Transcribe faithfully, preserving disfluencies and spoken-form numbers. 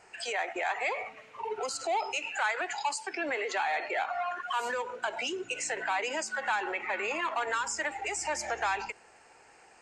किया गया है, उसको एक प्राइवेट हॉस्पिटल में ले जाया गया। हम लोग अभी एक सरकारी अस्पताल में खड़े हैं और ना सिर्फ इस अस्पताल के